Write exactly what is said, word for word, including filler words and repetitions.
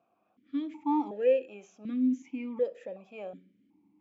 How far away is Monk's Hill Road from here?